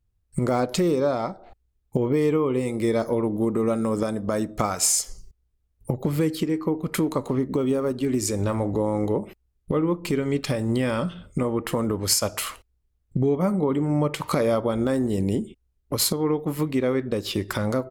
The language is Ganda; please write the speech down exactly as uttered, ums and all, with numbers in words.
ng'ate era obeera olengera oluguudo lwa Northern Bypass. Okuva e Kireka okutuuka ku biggwa by'abajulizi e Namugongo waliwo kilomita nnya n'obutundu busatu. Bw'oba ng'oli mu mmotoka ya bwannannyini osobola okuvugirawo eddakiika nga